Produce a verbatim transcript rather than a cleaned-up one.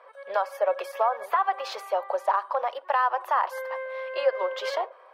Nosorogi slon zavadiše se oko zakona i prava carstva i odlučiše